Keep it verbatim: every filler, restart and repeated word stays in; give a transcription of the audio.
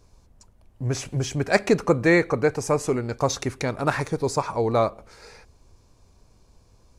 مش مش متاكد قد ايه قد ايه تسلسل النقاش كيف كان، انا حكيته صح او لا.